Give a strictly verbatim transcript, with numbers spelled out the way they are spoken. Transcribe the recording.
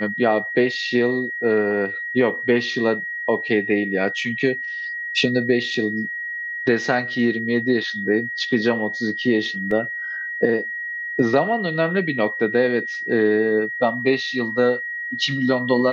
Ya beş yıl e, yok beş yıla okey değil ya. Çünkü şimdi beş yıl desen ki yirmi yedi yaşındayım. Çıkacağım otuz iki yaşında. E, Zaman önemli bir noktada. Evet, e, ben beş yılda iki milyon dolar